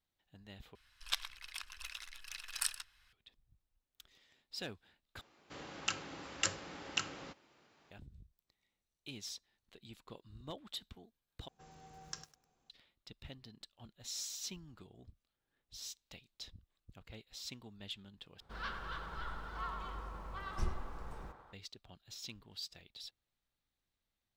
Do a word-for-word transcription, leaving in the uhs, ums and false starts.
and therefore. So, is that you've got multiple poles dependent on a single state, okay, a single measurement or based upon a single state.